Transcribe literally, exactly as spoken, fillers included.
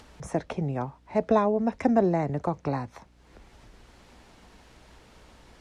amser cinio heblaw am y cymylau yn y gogledd.